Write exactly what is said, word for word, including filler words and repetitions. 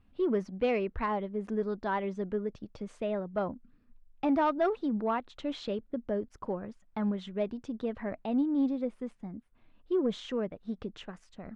He was very proud of his little daughter's ability to sail a boat, and although he watched her shape the boat's course and was ready to give her any needed assistance, he was sure that he could trust her.